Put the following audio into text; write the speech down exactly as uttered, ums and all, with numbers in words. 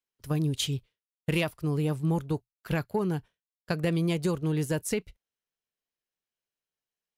вонючий!» — рявкнул я в морду кракона, когда меня дернули за цепь.